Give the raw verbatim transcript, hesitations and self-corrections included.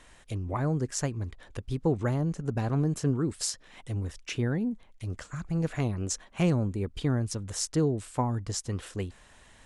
In wild excitement, the people ran to the battlements and roofs, and with cheering and clapping of hands hailed the appearance of the still far-distant fleet.